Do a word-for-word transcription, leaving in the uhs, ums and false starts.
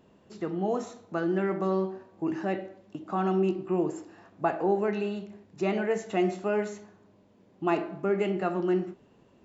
the most vulnerable could hurt economic growth, but overly generous transfers might burden government